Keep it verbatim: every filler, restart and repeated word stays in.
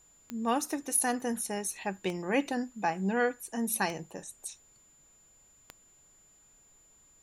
Most of the sentences have been written by nerds and scientists.